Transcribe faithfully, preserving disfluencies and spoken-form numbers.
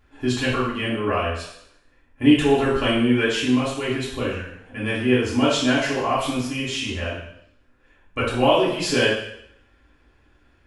His temper began to rise, and he told her plainly that she must wait his pleasure, and that he had as much natural obstinacy as she had. But to Wally he said,